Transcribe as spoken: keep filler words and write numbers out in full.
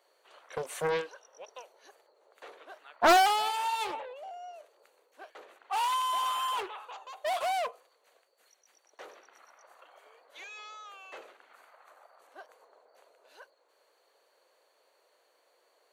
Go for it. What the? Oh! Oh! You!